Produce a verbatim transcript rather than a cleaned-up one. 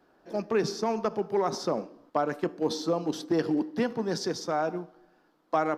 compreensão da população, para que possamos ter o tempo necessário para